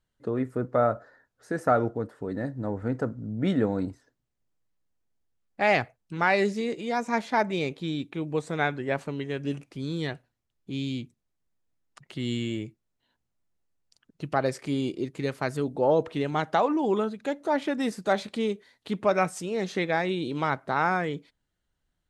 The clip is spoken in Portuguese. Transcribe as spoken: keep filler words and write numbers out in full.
e foi para, você sabe o quanto foi, né? Noventa bilhões. É, mas e, e as rachadinhas que, que o Bolsonaro e a família dele tinha e que, que parece que ele queria fazer o golpe, queria matar o Lula. O que é que tu acha disso? Tu acha que, que pode assim é chegar e, e matar e